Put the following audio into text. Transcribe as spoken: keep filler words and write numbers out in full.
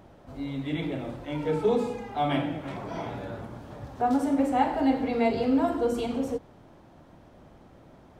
y dirígenos. En Jesús, amén. Vamos a empezar con el primer himno, doscientos setenta.